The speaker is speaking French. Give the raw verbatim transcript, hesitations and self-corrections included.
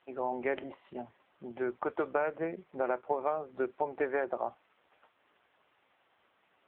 en Galicie, de Cotobade dans la province de Pontevedra.